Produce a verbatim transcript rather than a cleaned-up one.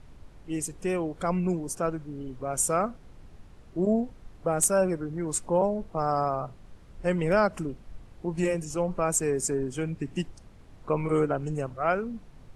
Et c'était au Camp Nou, au stade du Barça, où Barça est revenu au score par un miracle, ou bien disons par ces, ces jeunes pépites comme euh, Lamine Yamal,